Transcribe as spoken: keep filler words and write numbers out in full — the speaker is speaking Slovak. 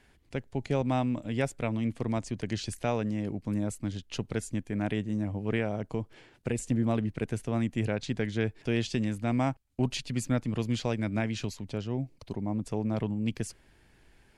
Tak pokiaľ mám ja správnu informáciu, tak ešte stále nie je úplne jasné, že čo presne tie nariadenia hovoria a ako presne by mali byť pretestovaní tí hráči, takže to je ešte neznáma. Určite by sme nad tým rozmýšľali nad najvyššou súťažou, ktorú máme celonárodnú N I K E S.